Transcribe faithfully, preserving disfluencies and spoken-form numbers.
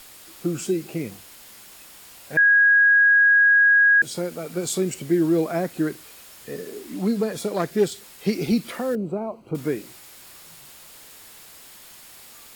who seek Him. And that, that seems to be real accurate. We might say it like this, he, he turns out to be